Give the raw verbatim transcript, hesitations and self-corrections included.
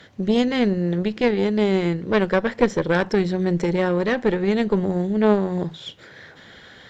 Vienen, vi que vienen, bueno, capaz que hace rato y yo me enteré ahora, pero vienen como unos,